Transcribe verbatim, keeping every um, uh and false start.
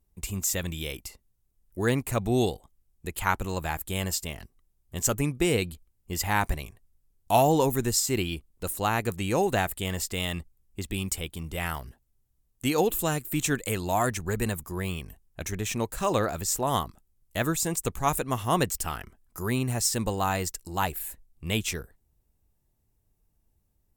nineteen seventy-eight. We're in Kabul, the capital of Afghanistan, and something big is happening. All over the city, the flag of the old Afghanistan is being taken down. The old flag featured a large ribbon of green, a traditional color of Islam. Ever since the Prophet Muhammad's time, green has symbolized life, nature,